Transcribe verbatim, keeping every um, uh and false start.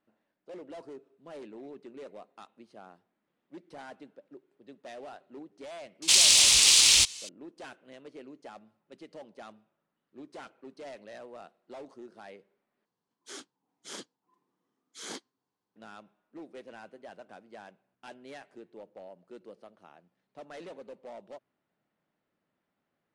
สรุปแล้วคือไม่รู้จึงเรียกว่าอวิชชาวิชาจึงจึงแปลว่ารู้แจ้งรู้แจ้งก็รู้จักเนี่ยไม่ใช่รู้จำไม่ใช่ท่องจำรู้จักรู้แจ้งแล้วว่าเราคือใครนามรูปเวทนาสัญญาสังขารวิญญาณอันนี้คือตัวปลอมคือตัวสังขารทำไมเรียกว่าตัวปลอมเพราะ